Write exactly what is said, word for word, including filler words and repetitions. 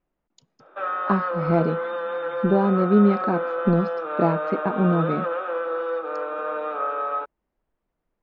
Ach, Harry, byla nevím jaká ctnost v práci a únavě.